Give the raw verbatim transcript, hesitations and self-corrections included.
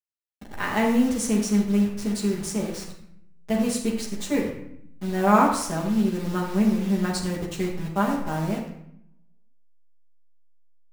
I mean to say simply, since you insist, that he speaks the truth, and there are some, even among women, who must know the truth and abide by it.